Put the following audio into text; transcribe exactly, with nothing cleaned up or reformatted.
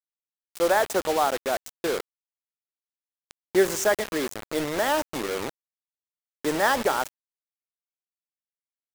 So that took a lot of guts too. Here's the second reason. In Matthew, in that gospel,